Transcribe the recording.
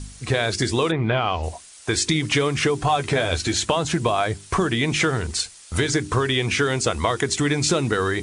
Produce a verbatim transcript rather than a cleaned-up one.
Podcast is loading now. The Steve Jones Show podcast is sponsored by Purdy Insurance. Visit Purdy Insurance on Market Street in Sunbury